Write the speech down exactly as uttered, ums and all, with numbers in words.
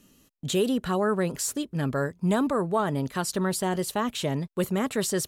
J D Power ranks Sleep Number number one in customer satisfaction with mattresses